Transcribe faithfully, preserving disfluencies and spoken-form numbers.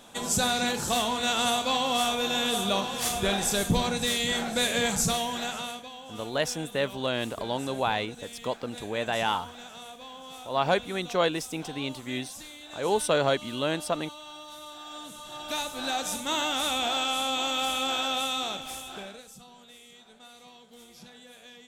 سر خانه با الله دل سپردیم به احسان. And the lessons they've learned along the way that's got them to where they are. Well, I hope you enjoy listening to the interviews. I also hope you learned something.